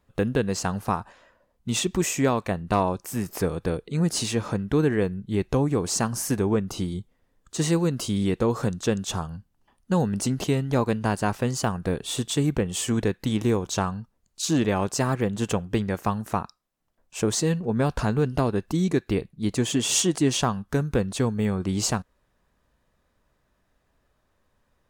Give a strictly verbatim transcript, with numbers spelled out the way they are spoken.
等等的想法，你是不需要感到自责的，因为其实很多的人也都有相似的问题，这些问题也都很正常。那我们今天要跟大家分享的是这一本书的第六章，治疗家人这种病的方法。首先我们要谈论到的第一个点，也就是世界上根本就没有理想。